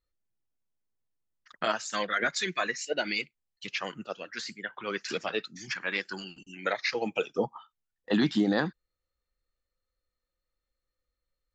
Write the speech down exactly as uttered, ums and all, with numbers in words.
Allora, sta un ragazzo in palestra da me che ha un tatuaggio simile a quello che tu vuoi fare tu, cioè praticamente un, un braccio completo, e lui tiene